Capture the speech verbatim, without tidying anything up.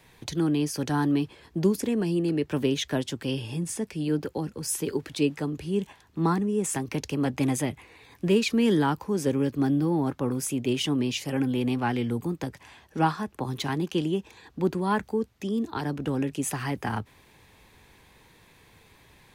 संगठनों ने सूडान में दूसरे महीने में प्रवेश कर चुके हिंसक युद्ध और उससे उपजे गंभीर मानवीय संकट के मद्देनजर देश में लाखों जरूरतमंदों और पड़ोसी देशों में शरण लेने वाले लोगों तक राहत पहुंचाने के लिए बुधवार को तीन अरब डॉलर की सहायता